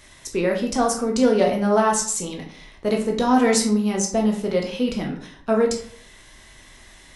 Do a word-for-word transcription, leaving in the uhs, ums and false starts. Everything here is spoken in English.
Shakespeare, he tells Cordelia in the last scene that if the daughters whom he has benefited hate him, a ret-